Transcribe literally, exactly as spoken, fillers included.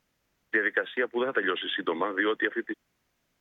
διαδικασία που δεν θα τελειώσει σύντομα, διότι αυτή τη